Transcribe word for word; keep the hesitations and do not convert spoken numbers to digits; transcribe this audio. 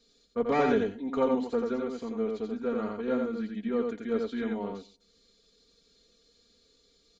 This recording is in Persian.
و بله، این کار مستلزم استانداردسازی در نحوه اندازه‌گیری عاطفی از سوی ماست.